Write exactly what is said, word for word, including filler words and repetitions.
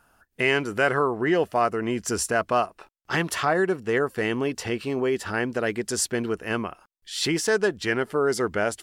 and that her real father needs to step up. I'm tired of their family taking away time that I get to spend with Emma. She said that Jennifer is her best